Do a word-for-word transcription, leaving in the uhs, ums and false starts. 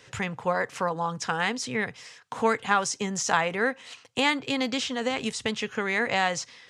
Supreme Court for a long time, so you're a courthouse insider. And in addition to that, you've spent your career as